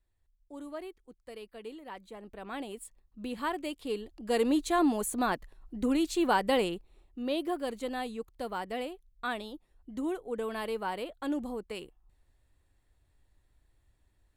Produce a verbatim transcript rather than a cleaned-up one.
उर्वरित उत्तरेकडील राज्यांप्रमाणेच बिहारदेखील गरमीच्या मोसमात धुळीची वादळे, मेघगर्जनायुक्त वादळे आणि धूळ उडवणारे वारे अनुभवते.